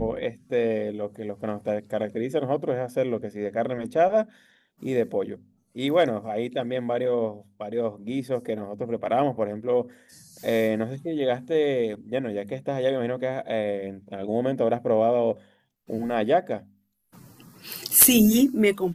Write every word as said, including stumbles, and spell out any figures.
O este, lo que, lo que nos ta- caracteriza a nosotros es hacer lo que sí, de carne mechada y de pollo. Y bueno, hay también varios, varios guisos que nosotros preparamos. Por ejemplo, eh, no sé si llegaste, bueno, ya que estás allá, me imagino que eh, en algún momento habrás probado una hallaca. Sí, me